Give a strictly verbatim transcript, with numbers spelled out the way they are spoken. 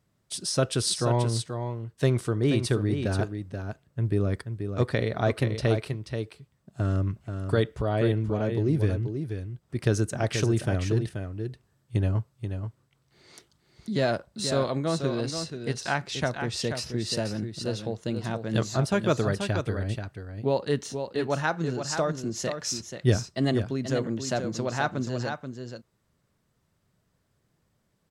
such a strong, such a strong thing for me thing to for read me that, to read that and be like, and be like, okay, I okay, can take, I can take um, um, great pride great in pride what I believe in, what in, I believe in, because it's actually because it's founded, actually founded, you know, you know. Yeah, so yeah, I'm going so through this. Through this. It's Acts it's chapter Acts six through seven. Through seven. This whole thing this happens. Whole thing I'm talking about the right chapter, about the right, right? chapter, right? Well, it's well, it, what happens it, is it starts in six, six, yeah, and then yeah. it bleeds over into seven. So what happens is what happens is